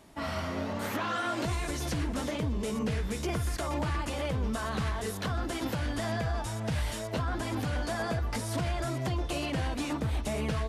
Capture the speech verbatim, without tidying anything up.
From Paris to Berlin, in every disco I get in, my heart is pumping for love, pumping for love. 'Cause when I'm thinking of you, ain't no